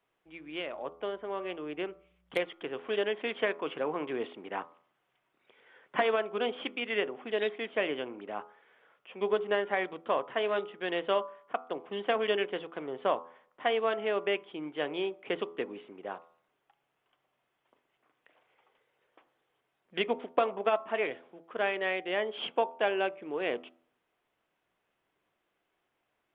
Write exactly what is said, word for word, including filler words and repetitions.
이 위에 어떤 상황에 놓이든 계속해서 훈련을 실시할 것이라고 강조했습니다. 타이완군은 십일 일에도 훈련을 실시할 예정입니다. 중국은 지난 사 일부터 타이완 주변에서 합동 군사훈련을 계속하면서 타이완 해협의 긴장이 계속되고 있습니다. 미국 국방부가 팔 일 우크라이나에 대한 십억 달러 규모의